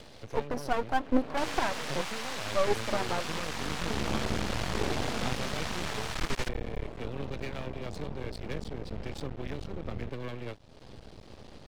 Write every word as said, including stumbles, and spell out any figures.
O pessoal tá me tratando. Vou tratar. Que uno que tiene la obligación de decir eso y de sentirse orgulloso, que también tengo la obligación